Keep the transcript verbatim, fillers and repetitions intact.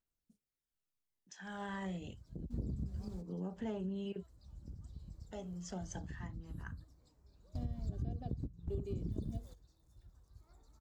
ใช่ถูกหรือว่าเพลงนี้เป็นส่วนสำคัญเลยค่ะใช่แล้วก็แบบดูดีทำให้